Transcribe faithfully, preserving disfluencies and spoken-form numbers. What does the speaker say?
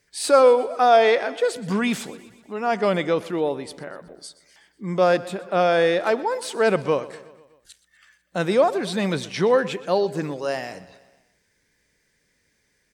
So uh, just briefly, we're not going to go through all these parables, but uh, I once read a book. Uh, the author's name is George Eldon Ladd.